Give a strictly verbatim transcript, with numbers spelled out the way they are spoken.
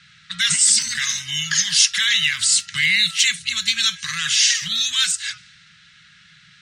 Голубушка, я вспыльчив, и вот именно прошу вас...